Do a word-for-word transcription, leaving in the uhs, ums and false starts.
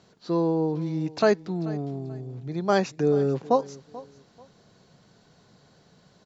So we try to minimize the faults.